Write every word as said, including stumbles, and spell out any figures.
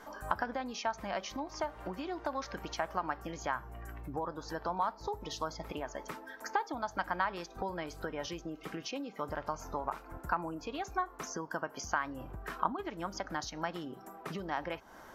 А когда несчастный очнулся, уверил того, что печать ломать нельзя. Бороду святому отцу пришлось отрезать. Кстати, у нас на канале есть полная история жизни и приключений Федора Толстого. Кому интересно, ссылка в описании. А мы вернемся к нашей Марии. Юная графиня